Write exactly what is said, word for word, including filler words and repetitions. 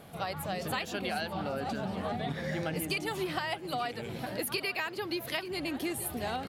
Freizeit. Das sind schon die alten Leute. Die man es geht hier um die alten Leute. Es geht hier gar nicht um die Fremden in den Kisten. Ja?